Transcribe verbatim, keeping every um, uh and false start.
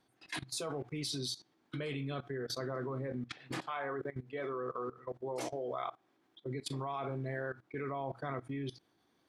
several pieces mating up here, so I got to go ahead and, and tie everything together, or, or it'll blow a hole out. So get some rod in there, get it all kind of fused